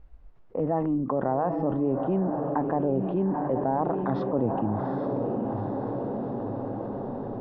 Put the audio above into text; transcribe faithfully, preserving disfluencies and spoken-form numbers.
Eraginkorra da zorriekin, akaroekin eta har askorekin.